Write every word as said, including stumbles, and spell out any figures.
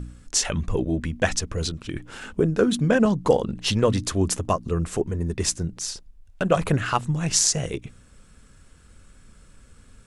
temper will be better presently. When those men are gone," she nodded towards the butler and footmen in the distance, "and I can have my say."